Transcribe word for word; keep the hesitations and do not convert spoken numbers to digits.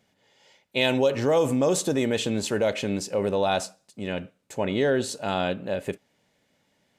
And what drove most of the emissions reductions over the last, you know, twenty years, uh, fifty